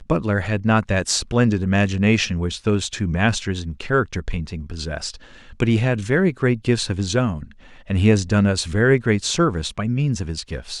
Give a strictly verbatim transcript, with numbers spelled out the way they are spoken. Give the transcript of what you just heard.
Butler had not that splendid imagination which those two masters in character painting possessed, but he had very great gifts of his own, and he has done us very great service by means of his gifts.